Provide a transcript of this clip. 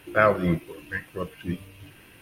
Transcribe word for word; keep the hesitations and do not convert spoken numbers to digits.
filing for bankruptcy